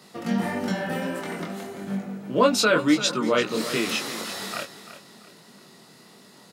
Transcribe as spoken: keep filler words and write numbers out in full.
Once I reach the right location,